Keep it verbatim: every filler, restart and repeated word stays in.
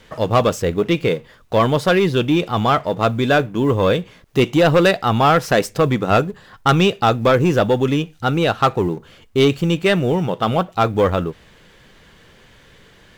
অভাৱ আছে গতিকে কৰ্মচাৰী যদি আমাৰ অভাৱবিলাক দূৰ হয় তেতিয়াহ'লে আমাৰ স্বাস্থ্য বিভাগ আমি আগবাঢ়ি যাব বুলি আমি আশা কৰোঁ এইখিনিকে মোৰ মতামত আগবঢ়ালোঁ